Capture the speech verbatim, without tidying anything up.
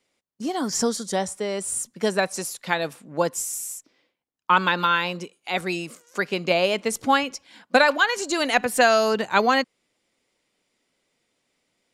You know, social justice, because that's just kind of what's on my mind every freaking day at this point. But I wanted to do an episode. I wanted